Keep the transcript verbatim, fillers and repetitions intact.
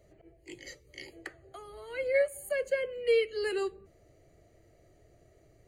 Oh, you're such a neat little